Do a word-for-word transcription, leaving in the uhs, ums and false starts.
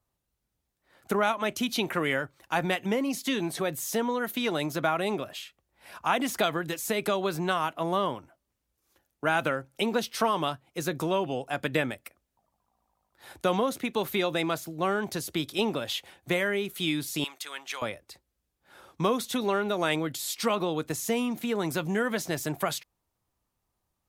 Throughout my teaching career, I've met many students who had similar feelings about English. I discovered that Seiko was not alone. Rather, English trauma is a global epidemic. Though most people feel they must learn to speak English, very few seem to enjoy it. Most who learn the language struggle with the same feelings of nervousness and frustration.